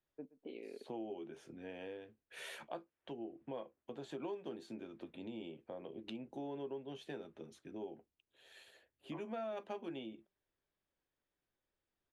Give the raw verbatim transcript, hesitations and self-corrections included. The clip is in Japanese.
っていう。そうですね。あと、まあ、私はロンドンに住んでた時に、あの、銀行のロンドン支店だったんですけど、昼間パブに